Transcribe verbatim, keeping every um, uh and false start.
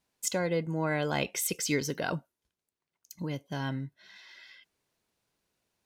started more like six years ago with, um,